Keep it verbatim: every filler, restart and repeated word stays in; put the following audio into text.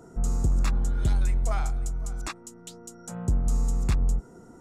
Lollipop.